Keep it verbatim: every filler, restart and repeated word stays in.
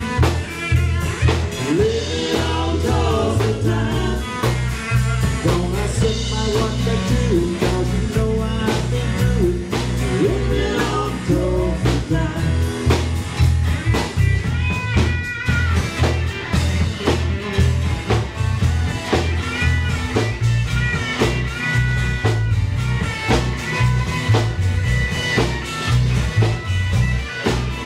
Living outdoors the time. Gonna set my watch at two, cause you know I've been through. Living outdoors the time.